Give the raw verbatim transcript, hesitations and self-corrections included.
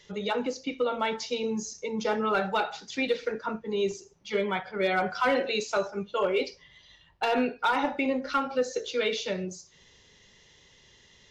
the youngest people on my teams in general. I've worked for three different companies during my career. I'm currently self-employed. Um, I have been in countless situations